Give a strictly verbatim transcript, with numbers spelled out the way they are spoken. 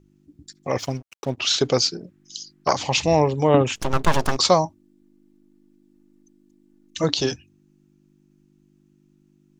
À la fin, quand tout s'est passé. Bah, franchement, moi, je t'en même pas j'attends que ça. Hein. Ok.